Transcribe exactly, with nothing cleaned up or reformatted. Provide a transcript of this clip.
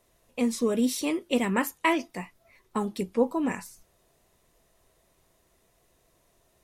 En su origen era más alta, aunque poco más.